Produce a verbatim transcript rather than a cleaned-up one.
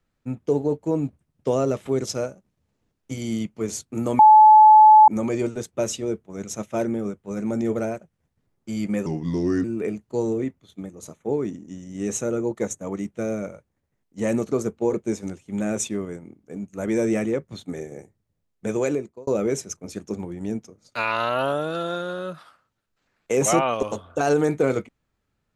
tocó con toda la fuerza y pues no, me- no me dio el espacio de poder zafarme o de poder maniobrar y me dobló el, el codo y pues me lo zafó y, y es algo que hasta ahorita ya en otros deportes, en el gimnasio, en, en la vida diaria, pues me, me duele el codo a veces con ciertos movimientos. Ah, Eso wow. totalmente me lo quitó.